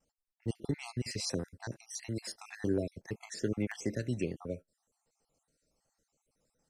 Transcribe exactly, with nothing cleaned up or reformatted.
Nei primi anni sessanta insegna storia dell'arte presso l'Università di Genova.